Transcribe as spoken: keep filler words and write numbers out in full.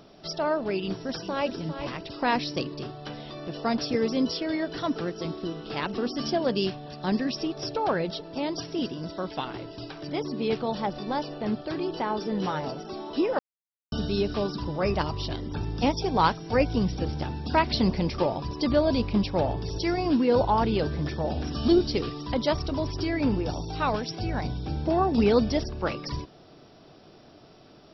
Star rating for side impact crash safety. The Frontier's interior comforts include cab versatility, under-seat storage, and seating for five. This vehicle has less than thirty thousand miles. Here are this vehicle's great options: anti-lock braking system, traction control, stability control, steering wheel audio controls, Bluetooth, adjustable steering wheel, power steering, four-wheel disc brakes,